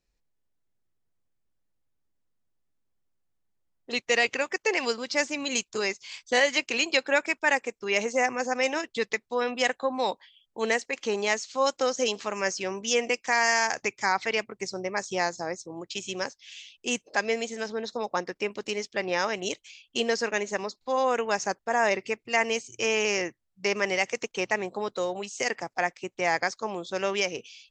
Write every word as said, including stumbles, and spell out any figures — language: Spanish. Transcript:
Literal, creo que tenemos muchas similitudes. ¿Sabes, Jacqueline? Yo creo que para que tu viaje sea más ameno, yo te puedo enviar como unas pequeñas fotos e información bien de cada, de cada feria, porque son demasiadas, ¿sabes? Son muchísimas. Y también me dices más o menos como cuánto tiempo tienes planeado venir y nos organizamos por WhatsApp para ver qué planes, eh, de manera que te quede también como todo muy cerca, para que te hagas como un solo viaje.